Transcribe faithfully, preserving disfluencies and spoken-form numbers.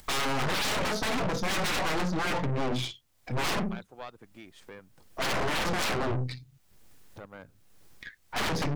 بس واحد بس واحد على ناس معايا في الجيش تمام؟ معاكوا بعض في الجيش فهمت. اه هو اسمه حبيب تمام.